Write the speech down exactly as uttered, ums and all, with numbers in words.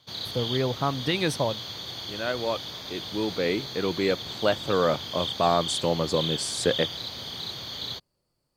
The real humdinger's hod. You know what it will be? It'll be a plethora of barnstormers on this set.